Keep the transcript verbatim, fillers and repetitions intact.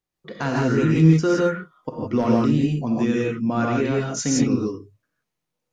as a remixer for Blondie on their Maria single.